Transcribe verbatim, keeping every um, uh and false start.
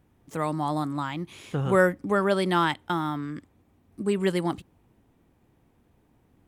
throw them all online. Uh-huh. We're we're really not. Um, we really want people